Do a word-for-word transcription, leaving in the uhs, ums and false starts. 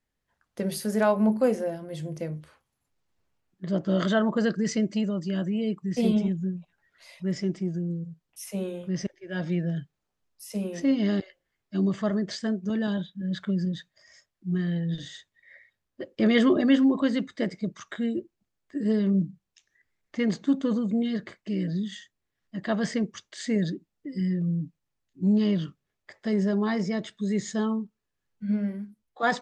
Temos de fazer alguma coisa ao mesmo tempo. Exato, arranjar uma coisa que dê sentido ao dia a dia e que dê Sim, sentido, que dê sentido, que sim, dê sentido à vida. sim. Sim, é, é uma forma interessante de olhar as coisas, mas é mesmo, é mesmo uma coisa hipotética, porque hum, tendo tu todo o dinheiro que queres, acaba sempre por ser hum, dinheiro que tens a mais e à disposição Uhum. quase